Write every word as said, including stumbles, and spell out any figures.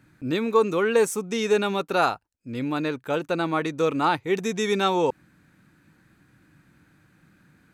ನಿಮ್ಗೊಂದ್ ಒಳ್ಳೆ ಸುದ್ದಿ ಇದೆ ನಮ್ಮತ್ರ! ನಿಮ್ಮನೆಲ್ ಕಳ್ತನ ಮಾಡಿದ್ದೋರ್ನ ಹಿಡ್ದಿದೀವಿ ನಾವು.